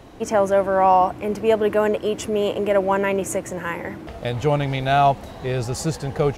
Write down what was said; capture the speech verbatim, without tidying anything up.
details overall, and to be able to go into each meet and get a one ninety-six and higher. And joining me now is assistant coach